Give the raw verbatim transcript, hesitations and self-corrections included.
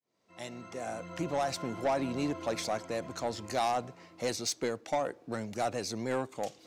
And uh, people ask me, why do you need a place like that? Because God has a spare part room. God has a miracle